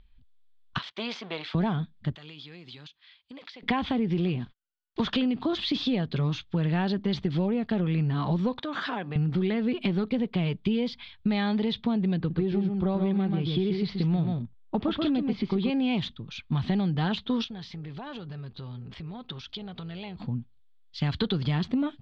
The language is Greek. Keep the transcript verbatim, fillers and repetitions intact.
Αυτή η συμπεριφορά, καταλήγει ο ίδιος, είναι ξεκάθαρη δειλία. Ως κλινικός ψυχίατρος που εργάζεται στη Βόρεια Καρολίνα, ο δόκτωρ Χάρμπιν δουλεύει εδώ και δεκαετίες με άνδρες που αντιμετωπίζουν πρόβλημα διαχείρισης θυμού. Όπως και με τις οικογένειές τους, μαθαίνοντάς τους να συμβιβάζονται με τον θυμό τους και να τον ελέγχουν. Σε αυτό το διάστημα